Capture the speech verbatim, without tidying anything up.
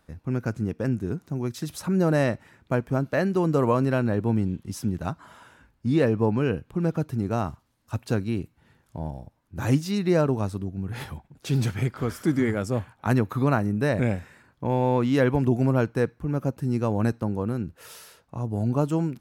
폴 맥카트니의 밴드 천구백칠십삼 년에 발표한 밴드 온 더 런이라는 앨범이 있습니다. 이 앨범을 폴 맥카트니가 갑자기 어, 나이지리아로 가서 녹음을 해요. 진저 베이커 스튜디오에 가서? 아니요, 그건 아닌데 네. 어, 이 앨범 녹음을 할 때 폴 맥카트니가 원했던 거는 아, 뭔가 좀